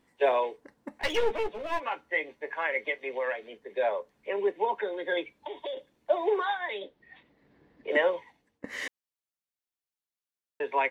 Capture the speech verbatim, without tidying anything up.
So I use those warm-up things to kind of get me where I need to go. And with Walker, it was like, oh, my. You know? It's like